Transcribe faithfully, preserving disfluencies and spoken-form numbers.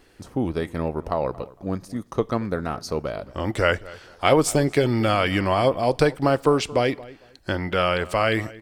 Ooh, they can overpower, but once you cook them, they're not so bad. Okay. I was thinking, uh, you know, I'll, I'll take my first bite, and uh, if I